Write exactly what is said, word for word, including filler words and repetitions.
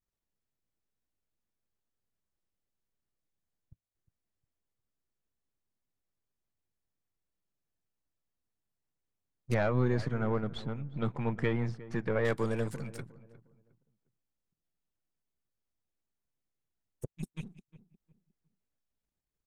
Ya podría ser una buena opción. No es como que alguien se te vaya a poner enfrente.